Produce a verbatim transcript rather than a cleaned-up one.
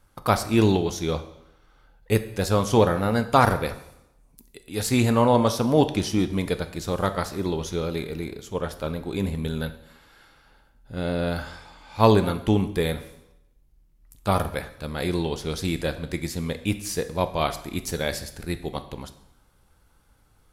kas illuusio, että se on suoranainen tarve. Ja siihen on olemassa muutkin syyt, minkä takia se on rakas illuusio, eli, eli suorastaan niin kuin inhimillinen äh, hallinnan tunteen tarve, tämä illuusio siitä, että me tekisimme itse vapaasti, itsenäisesti, riippumattomasti.